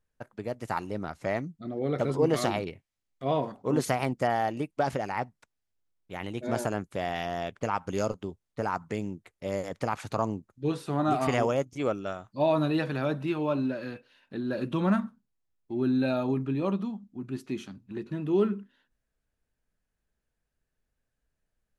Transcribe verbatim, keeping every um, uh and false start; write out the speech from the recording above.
بجد تعلمها، فاهم؟ انا بقول لك طب لازم قول لي اتعلم. صحيح، اه قول لي قول. صحيح، انت ليك بقى في الالعاب؟ يعني ليك آه مثلا في، بتلعب بلياردو، بتلعب بينج، آه، بتلعب شطرنج؟ بص هو انا ليك في اه الهوايات دي ولا؟ آه، انا ليا في الهوايات دي، هو ال- ال- الدومنه وال- والبلياردو والبلاي ستيشن، الاثنين دول